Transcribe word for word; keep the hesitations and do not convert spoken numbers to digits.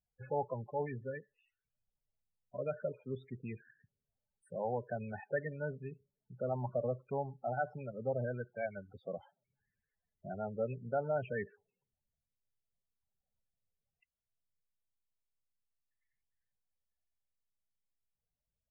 فهو كان قوي ازاي، هو دخل فلوس كتير، فهو كان محتاج الناس دي. انت لما خرجتهم انا حاسس ان الاداره هي اللي بتعمل بصراحه، يعني ده, ده اللي انا شايفه.